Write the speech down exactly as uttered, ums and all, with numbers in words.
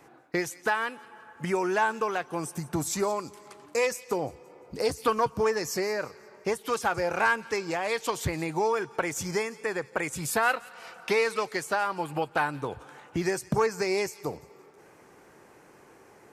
Están violando la Constitución. Esto, esto no puede ser. Esto es aberrante y a eso se negó el presidente de precisar qué es lo que estábamos votando. Y después de esto,